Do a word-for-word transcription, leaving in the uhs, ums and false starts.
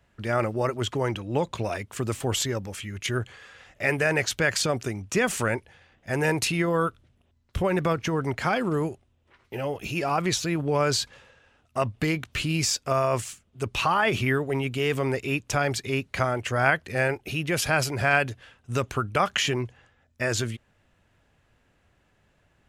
down at what it was going to look like for the foreseeable future, and then expect something different. And then to your point about Jordan Kyrou, you know, he obviously was a big piece of the pie here when you gave him the eight times eight contract, and he just hasn't had the production as of